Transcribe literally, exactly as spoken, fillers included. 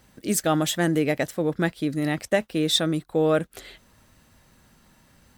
izgalmas vendégeket fogok meghívni nektek, és amikor